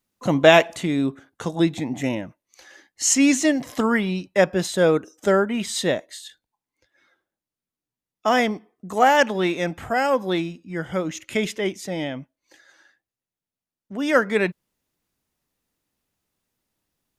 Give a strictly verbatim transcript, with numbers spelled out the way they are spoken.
Welcome back to Collegiate Jam. Season three, episode thirty-six. I am gladly and proudly your host, K-State Sam. We are going to